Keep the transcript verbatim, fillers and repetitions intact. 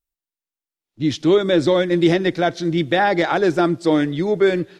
Die Ströme sollen in die Hände klatschen, die Berge allesamt sollen jubeln